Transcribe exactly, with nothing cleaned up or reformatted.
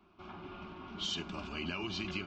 C'est pas vrai, il a osé dire...